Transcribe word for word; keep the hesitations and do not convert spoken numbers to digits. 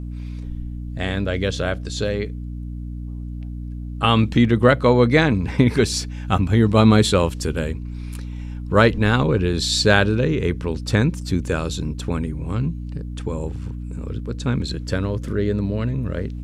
And I guess I have to say, I'm Peter Greco again, because I'm here by myself today. Right now, it is Saturday, April tenth, two thousand twenty-one, at twelve, what time is it, ten oh three in the morning, right?